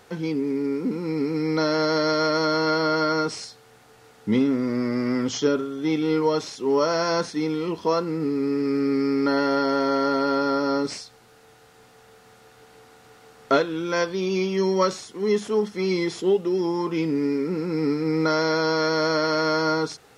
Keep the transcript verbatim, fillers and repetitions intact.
الناس من شر الوسواس الخناس الذي يوسوس في صدور الناس